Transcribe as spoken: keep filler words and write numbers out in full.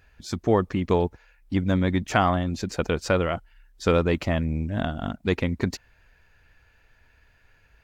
support people, give them a good challenge, et cetera, et cetera, so that they can uh, they can continue.